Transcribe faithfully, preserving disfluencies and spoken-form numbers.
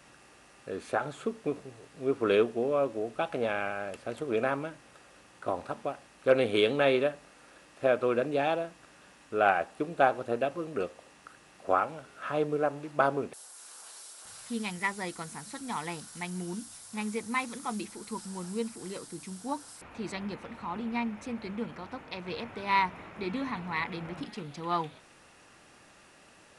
sản xuất nguyên phụ liệu của của các nhà sản xuất Việt Nam á, còn thấp quá. Cho nên hiện nay đó, theo tôi đánh giá đó, là chúng ta có thể đáp ứng được khoảng hai mươi lăm đến ba mươi. Khi ngành da giày còn sản xuất nhỏ lẻ, manh mún, ngành dệt may vẫn còn bị phụ thuộc nguồn nguyên phụ liệu từ Trung Quốc, thì doanh nghiệp vẫn khó đi nhanh trên tuyến đường cao tốc e vê ép tê a để đưa hàng hóa đến với thị trường châu Âu.